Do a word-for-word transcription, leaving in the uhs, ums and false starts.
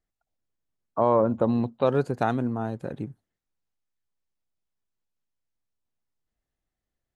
اه انت مضطر تتعامل معاه تقريبا.